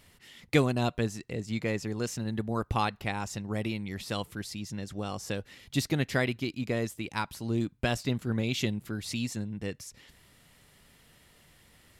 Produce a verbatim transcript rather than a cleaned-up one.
going up as as you guys are listening to more podcasts and readying yourself for season as well. So just going to try to get you guys the absolute best information for season that's